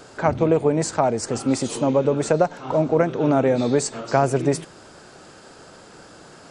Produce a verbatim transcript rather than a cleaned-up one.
ქართული ღვინის ხარისხის, მისი ცნობადობისა და კონკურენტუნარიანობის გაზრდის